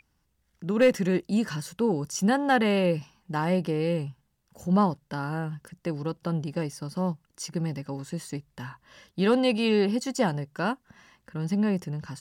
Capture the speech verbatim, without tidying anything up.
노래 들을 이 가수도 지난날에 나에게 고마웠다. 그때 울었던 네가 있어서 지금의 내가 웃을 수 있다. 이런 얘기를 해주지 않을까? 그런 생각이 드는 가수.